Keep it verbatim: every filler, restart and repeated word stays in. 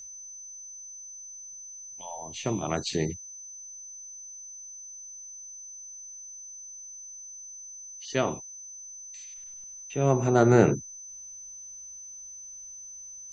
어, 시험 많았지. 시험. 시험 하나는